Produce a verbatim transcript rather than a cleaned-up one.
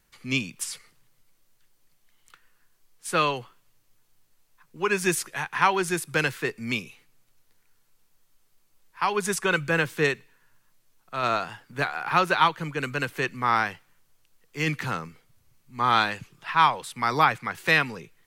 needs. So, what is this? How does this benefit me? How is this going to benefit? Uh, the, how's the outcome going to benefit my income, my house, my life, my family?